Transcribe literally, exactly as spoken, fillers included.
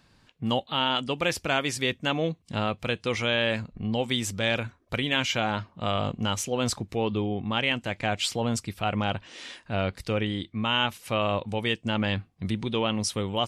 No a dobré správy z Vietnamu, pretože nový zber prináša na slovenskú pôdu Marian Takáč, slovenský farmár, ktorý má v, vo Vietname vybudovanú svoju